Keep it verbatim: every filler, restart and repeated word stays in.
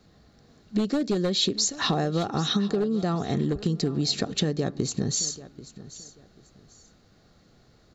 Bigger dealerships, however, are hunkering down and looking to restructure their business.